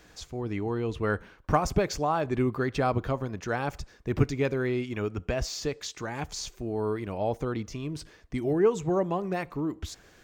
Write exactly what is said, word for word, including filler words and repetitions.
for the Orioles, where Prospects Live, they do a great job of covering the draft. They put together a, you know, the best six drafts for, you know, all thirty teams. The Orioles were among that group.